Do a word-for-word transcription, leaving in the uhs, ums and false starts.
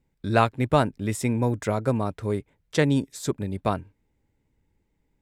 ꯂꯥꯈ ꯅꯤꯄꯥꯟ ꯂꯤꯁꯤꯡ ꯃꯧꯗ꯭ꯔꯥꯒ ꯃꯥꯊꯣꯏ ꯆꯅꯤ ꯁꯨꯞꯅ ꯅꯤꯄꯥꯟ